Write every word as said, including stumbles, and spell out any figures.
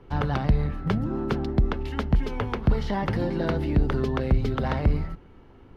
life. Wish I could love you the way you like.